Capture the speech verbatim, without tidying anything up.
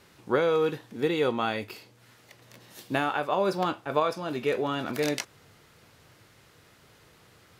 Rode video mic. Now I've always want I've always wanted to get one. I'm gonna